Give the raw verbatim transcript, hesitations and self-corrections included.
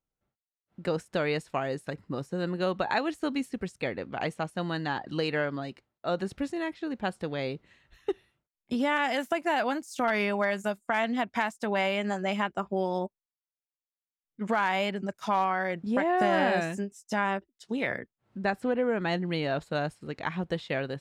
ghost story as far as like most of them go, but I would still be super scared if I saw someone that later I'm like, oh, this person actually passed away. Yeah, it's like that one story where the friend had passed away and then they had the whole ride in the car and yeah. breakfast and stuff. It's weird. That's what it reminded me of. So that's like, I have to share this